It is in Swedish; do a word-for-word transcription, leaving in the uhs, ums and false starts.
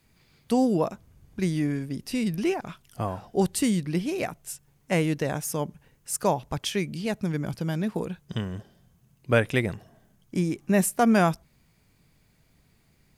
då blir ju vi tydliga. Ja. Och tydlighet är ju det som skapar trygghet när vi möter människor. Mm. Verkligen. I nästa möte